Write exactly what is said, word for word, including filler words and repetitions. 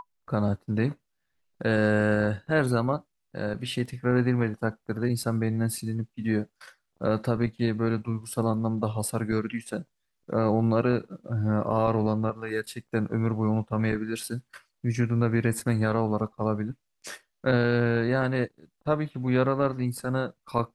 kanaatindeyim. Ee, her zaman e, bir şey tekrar edilmediği takdirde insan beyninden silinip gidiyor. Ee, tabii ki böyle duygusal anlamda hasar gördüysen e, onları e, ağır olanlarla gerçekten ömür boyu unutamayabilirsin. Vücudunda bir resmen yara olarak kalabilir. Ee, Yani tabii ki bu yaralar da insana kalk